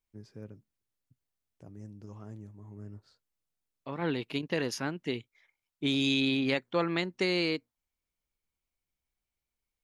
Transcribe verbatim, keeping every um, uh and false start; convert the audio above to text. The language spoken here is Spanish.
Debe ser también dos años más o menos. Órale, qué interesante. Y actualmente,